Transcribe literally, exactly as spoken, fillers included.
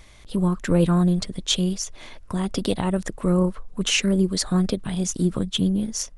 He walked right on into the chase, glad to get out of the grove, which surely was haunted by his evil genius.